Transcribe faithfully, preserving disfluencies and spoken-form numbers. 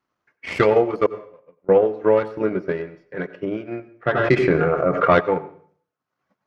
Shaw was a of Rolls-Royce limousines and a keen practitioner of Qigong.